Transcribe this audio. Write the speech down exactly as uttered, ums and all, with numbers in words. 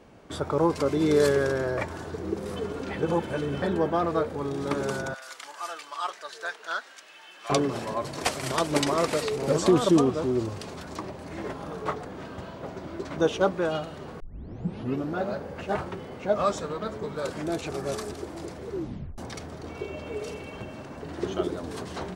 الشكروطة دي حلوة برضك، والمقار المقرطس ده ها؟ عظم المقرطس عظم المقرطس سيو سيو سيو ده شاب يا شاب شاب اه شبابات كلها كلها شبابات.